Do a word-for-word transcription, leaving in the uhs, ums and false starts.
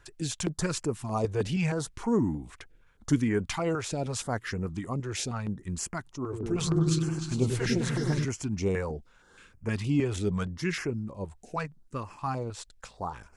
is to testify that he has proved, to the entire satisfaction of the undersigned Inspector of Prisons and officials of Henderson Jail, that he is a magician of quite the highest class.